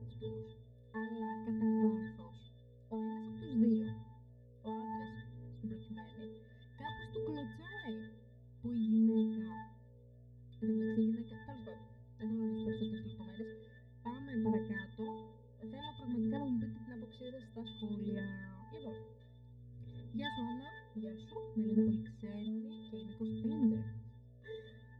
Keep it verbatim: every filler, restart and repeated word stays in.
στούς, αλλά κατά βάθος ο ένας από τους δύο, ο άντρας στην προκειμένη, κάπως του κλωτσάει που η γυναίκα, εντάξει η γυναίκα, τέλος πάντων, δεν θέλω να δεις περισσότερες λεπτομέρειες, πάμε παρακάτω, θέλω πραγματικά να μου πείτε την άποψή σας στα σχόλια. Λοιπόν, γεια σου Άννα, γεια σου, με λένε πολύ ξένη και είμαι είκοσι πέντε.